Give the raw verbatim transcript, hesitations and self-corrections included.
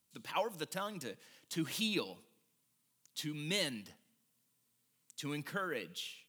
The power of the tongue to, to heal, to mend, to encourage,